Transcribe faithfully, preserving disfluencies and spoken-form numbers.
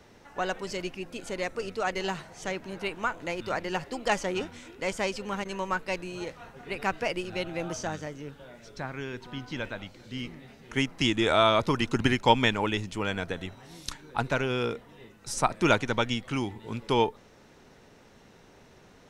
Walaupun saya dikritik, saya apa, itu adalah saya punya trademark dan itu adalah tugas saya. Dan saya cuma hanya memakai di red carpet di event-event besar saja. Secara terperinci lah tadi, dikritik di, uh, atau diberi komen oleh Juliana tadi. Antara satu lah kita bagi clue untuk